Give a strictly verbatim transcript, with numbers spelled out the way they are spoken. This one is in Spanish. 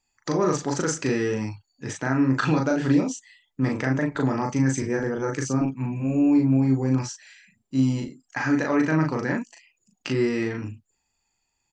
Todos los postres que están como tal fríos, me encantan como no tienes idea, de verdad que son muy, muy buenos. Y ahorita, ahorita me acordé que